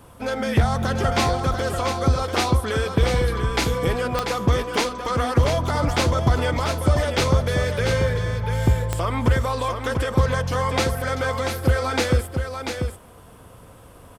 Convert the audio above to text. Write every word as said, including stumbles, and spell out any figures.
Я кочевал до песок, глотал следы, и не надо быть тут пророком, чтобы понимать свои беды. Сам приволок эти пуля, чё мыслями выстрелами.